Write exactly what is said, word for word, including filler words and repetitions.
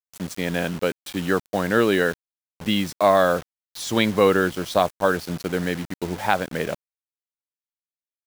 from C N N. But to your point earlier, these are swing voters or soft partisans, so there may be people who haven't made up